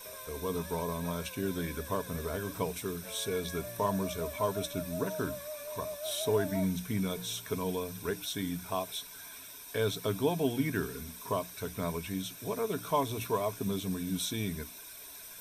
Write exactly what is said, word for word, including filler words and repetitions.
The weather brought on last year, the Department of Agriculture says that farmers have harvested record crops, soybeans, peanuts, canola, rapeseed, hops. As a global leader in crop technologies, what other causes for optimism are you seeing?